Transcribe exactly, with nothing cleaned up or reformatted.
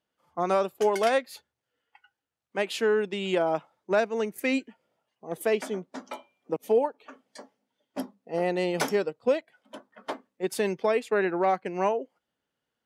on the other four legs. Make sure the uh, leveling feet are facing the fork. And then you'll hear the click. It's in place, ready to rock and roll.